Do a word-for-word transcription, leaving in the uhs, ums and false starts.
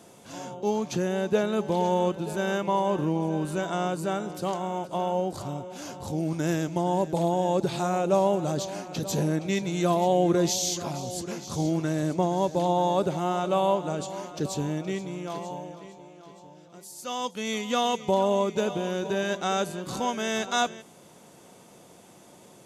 او که دل برد ز ما روز ازل تا آخر، خون ما باد حلالش که چنین یار عشق است. خون ما باد حلالش که چنین یار. ساقی یا باده بده از خم اب